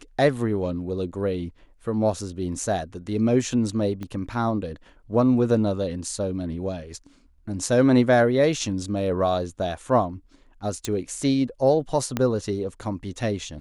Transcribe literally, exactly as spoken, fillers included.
everyone will agree from what has been said that the emotions may be compounded one with another in so many ways, and so many variations may arise therefrom, as to exceed all possibility of computation.